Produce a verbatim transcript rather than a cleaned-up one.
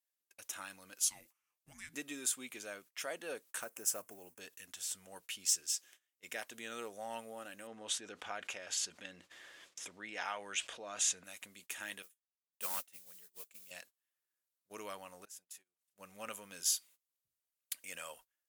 a time limit. So what I did do this week is I tried to cut this up a little bit into some more pieces. It got to be another long one. I know most of the other podcasts have been three hours plus, and that can be kind of daunting when you're looking at what do I want to listen to when one of them is, you know,